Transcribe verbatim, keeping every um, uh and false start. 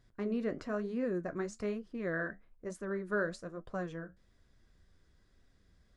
I needn't tell you that my stay here is the reverse of a pleasure.